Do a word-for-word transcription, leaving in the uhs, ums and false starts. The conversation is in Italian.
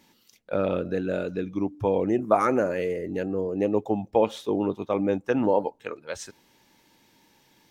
uh, del, del gruppo Nirvana, e ne hanno, ne hanno composto uno totalmente nuovo, che non deve essere